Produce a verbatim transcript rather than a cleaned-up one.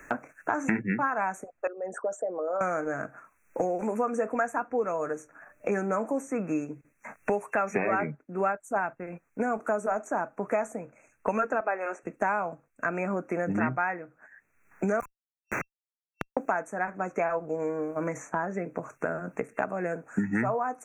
Caso uhum. parassem pelo menos com a semana, ou vamos dizer, começar por horas, eu não consegui. Por causa do, do WhatsApp. Não, por causa do WhatsApp. Porque assim, como eu trabalho em hospital, a minha rotina de uhum. trabalho, não preocupado, será que vai ter alguma mensagem importante? Eu ficava olhando uhum. só o WhatsApp.